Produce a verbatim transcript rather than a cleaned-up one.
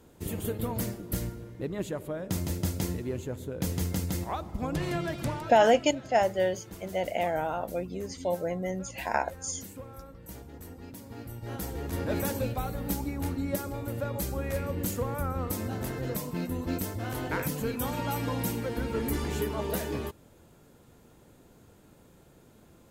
Sur ce ton, mes bien chers frères, mes bien chères sœurs, reprenez avec moi. Pelican feathers in that era were used for women's hats. Ne faites pas de boogie-woogie avant de faire vos prières du soir. Maintenant l'amour est devenu chez mon frère.